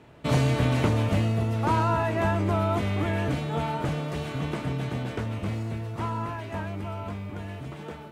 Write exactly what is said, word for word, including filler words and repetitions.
I am a